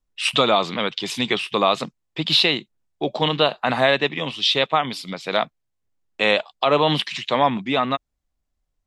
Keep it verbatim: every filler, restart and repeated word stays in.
Su da lazım. Evet, kesinlikle su da lazım. Peki şey, o konuda hani hayal edebiliyor musun? Şey yapar mısın mesela? E, arabamız küçük, tamam mı? Bir yandan